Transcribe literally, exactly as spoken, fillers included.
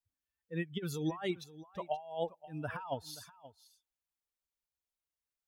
and it gives light to all in the house.